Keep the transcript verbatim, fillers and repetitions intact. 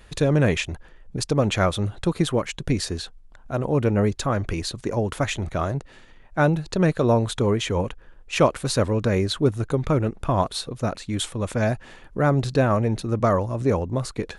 determination, Mister Munchausen took his watch to pieces, an ordinary timepiece of the old-fashioned kind, and, to make a long story short, shot for several days with the component parts of that useful affair rammed down into the barrel of the old musket.